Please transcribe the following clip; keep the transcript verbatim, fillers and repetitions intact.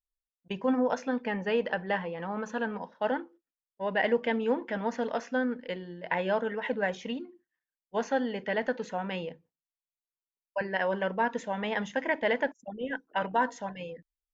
بيكون هو أصلًا كان زايد قبلها، يعني هو مثلًا مؤخرًا هو بقى له كام يوم كان وصل أصلًا العيار الواحد وعشرين وصل لتلاتة تسعمية والّا والّا أربعة تسعمية أنا مش فاكرة تلاتة تسعمية أربعة تسعمية.